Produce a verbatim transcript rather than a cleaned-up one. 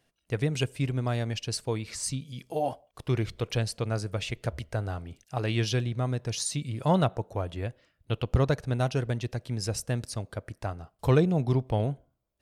Ja wiem, że firmy mają jeszcze swoich C E O, których to często nazywa się kapitanami, ale jeżeli mamy też C E O na pokładzie, no to product manager będzie takim zastępcą kapitana. Kolejną grupą